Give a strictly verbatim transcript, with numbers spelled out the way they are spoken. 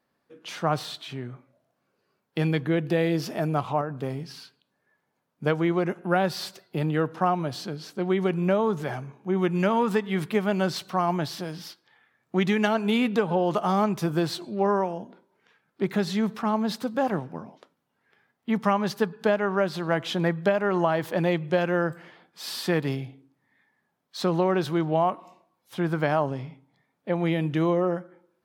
trust you in the good days and the hard days, that we would rest in your promises, that we would know them. We would know that you've given us promises. We do not need to hold on to this world because you've promised a better world. You promised a better resurrection, a better life, and a better city. So, Lord, as we walk through the valley and we endure